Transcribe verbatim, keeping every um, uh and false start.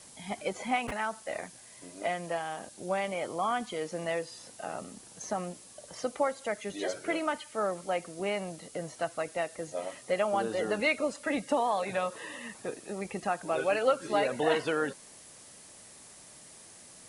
it's hanging out there. Mm-hmm. And uh, when it launches, and there's um, some support structures, yeah, just pretty yeah. much for like wind and stuff like that, because uh, they don't want the, the vehicle's pretty tall. You know, we could talk about blizzard. What it looks like. Yeah, blizzards.